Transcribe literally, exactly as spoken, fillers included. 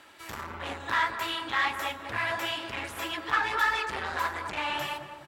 With laughing eyes and curly hair, singing Polly Wolly Doodle all the day.